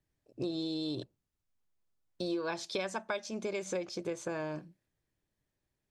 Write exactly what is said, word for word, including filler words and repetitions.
E, e eu acho que essa parte interessante dessa,